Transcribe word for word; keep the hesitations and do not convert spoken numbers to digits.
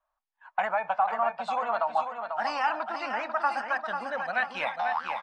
अरे भाई बता दो ना, किसी को नहीं बताऊंगा। अरे यार मैं तुझे नहीं बता सकता, चंदू ने मना किया है।